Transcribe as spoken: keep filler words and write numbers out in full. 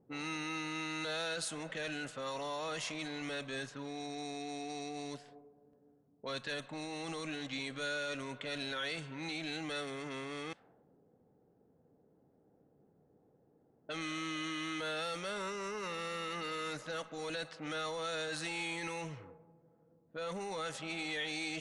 الناس كالفراش المبثوث وتكون الجبال كالعهن المنفوش أما من ثقلت موازينه فهو في عيشة